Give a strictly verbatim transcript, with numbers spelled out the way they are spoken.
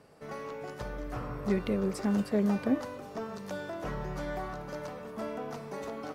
দুই টেবিল চামচের মতো